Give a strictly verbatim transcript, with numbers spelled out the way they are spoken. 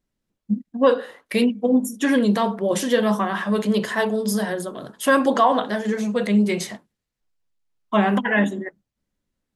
会给你工资，就是你到博士阶段好像还会给你开工资还是怎么的，虽然不高嘛，但是就是会给你点钱，好像大概是这样。